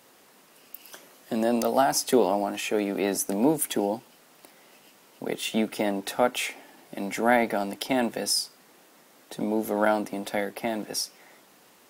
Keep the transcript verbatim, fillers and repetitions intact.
And then the last tool I want to show you is the Move tool, which you can touch and drag on the canvas to move around the entire canvas.